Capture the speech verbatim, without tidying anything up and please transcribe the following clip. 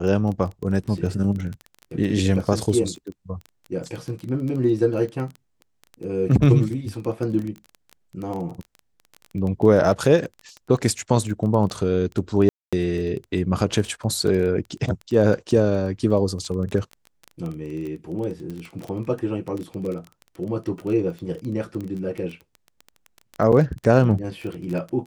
Vraiment pas. Honnêtement, c'est... personnellement, je... j'aime pas trop son style de combat. Il y a personne qui, même, même les Américains, euh, qui, comme lui, ils sont pas fans de lui. Non. Donc ouais, après, toi, qu'est-ce que tu penses du combat entre euh, Topuria et, et Makhachev? Tu penses euh, qui, qui, a, qui, a, qui va ressortir vainqueur? Non, mais pour moi, je comprends même pas que les gens ils parlent de ce combat-là. Pour moi, Topuria va finir inerte au milieu de la cage. Ah ouais, carrément. Bien sûr, il a,